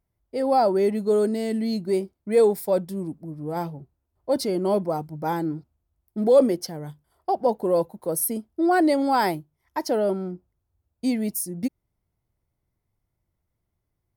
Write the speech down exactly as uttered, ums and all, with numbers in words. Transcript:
Ewu a wee rigoro n'elu igwe rie ụfọdụ urukpuru ahụ. O chere na ọ bụ abụba anụ. Mgbe o mechara, ọ kpọkuru ọkụkọ sị, "Nwanne m nwaanyị, achọrọ m iritu biko."